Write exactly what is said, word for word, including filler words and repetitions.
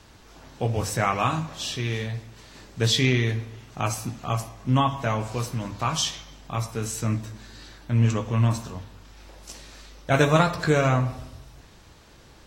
oboseala și, deși as, as, noaptea au fost nuntași, astăzi sunt în mijlocul nostru. E adevărat că